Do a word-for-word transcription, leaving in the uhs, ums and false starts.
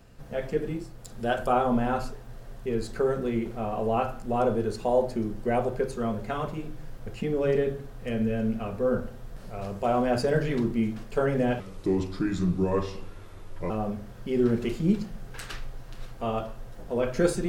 activities. That biomass is currently, uh, a lot, lot of it is hauled to gravel pits around the county, accumulated, and then uh, burned. Uh, biomass energy would be turning that those trees and brush uh, um, either into heat, uh, electricity,